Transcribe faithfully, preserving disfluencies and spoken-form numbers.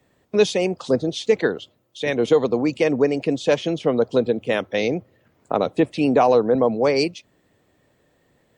The same Clinton stickers. Sanders over the weekend winning concessions from the Clinton campaign on a fifteen dollars minimum wage.